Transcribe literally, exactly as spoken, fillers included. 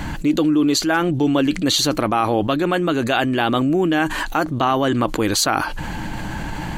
Nitong Lunes lang, bumalik na siya sa trabaho bagaman magagaan lamang muna at bawal mapuwersa.